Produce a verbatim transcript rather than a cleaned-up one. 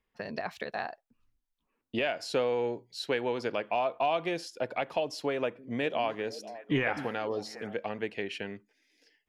happened after that? Yeah. So Sway, what was it like? August. I, I called Sway like mid-August. Yeah. That's when I was in, on vacation.